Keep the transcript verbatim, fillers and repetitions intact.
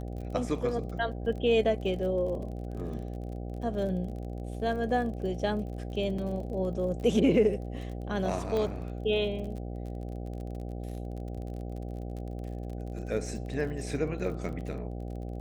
あ、そっかそっか。ジャンプ系だけど、うん、多分スラムダンクジャンプ系の王道っていうあのスポーツ系。ちなみにスラムダンクは見たの？